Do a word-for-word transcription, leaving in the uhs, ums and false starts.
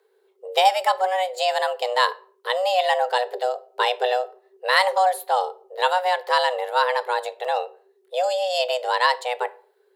దేవిక పునరుజ్జీవనం కింద అన్ని ఇళ్లను కలుపుతూ పైపులు, మ్యాన్ హోల్స్తో ద్రవ వ్యర్థాల నిర్వహణ ప్రాజెక్టును యూఈఈడీ ద్వారా చేపట్